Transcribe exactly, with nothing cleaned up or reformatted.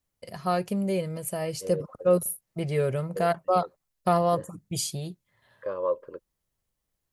E, hakim değilim. Mesela işte Evet, evet. boroz biliyorum. Evet, Galiba biliyorum. Evet, kahvaltılık bir şey. kahvaltılık.